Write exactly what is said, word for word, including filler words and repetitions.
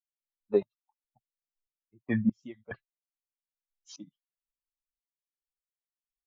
de en diciembre. Sí,